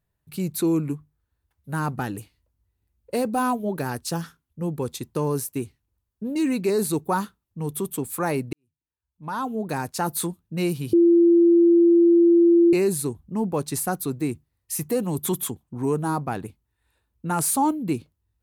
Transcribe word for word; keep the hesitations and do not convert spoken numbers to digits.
nke itoolu n'abalị. Ebe anwụ ga-acha n'ụbọchị Tọzdee. Mmiri ga-ezokwa n'ụtụtụ Fraịde ma anwụ ga-achatụ n'ehihie. Ga-ezo n'ụbọchị Satọde site n'ụtụtụ ruo n'abalị. Na Sọnde,